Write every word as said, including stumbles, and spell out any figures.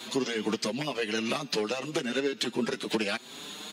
வாக்குறுதியை கொடுத்தோமோ அவைகள் எல்லாம் தொடர்ந்து நிறைவேற்றிக் கொண்டிருக்கக்கூடிய